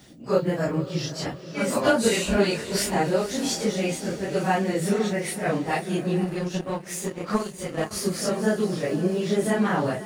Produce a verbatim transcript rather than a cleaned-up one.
godne warunki życia. Jest dobry projekt ustawy. Oczywiście, że jest torpedowany z różnych stron, tak? Jedni mówią, że boksy, te kolice dla psów są za duże, inni, że za małe.